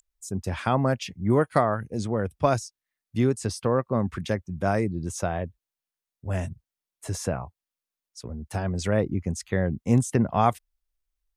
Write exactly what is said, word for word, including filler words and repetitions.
into how much your car is worth, plus view its historical and projected value to decide when to sell. So when the time is right, you can secure an instant offer.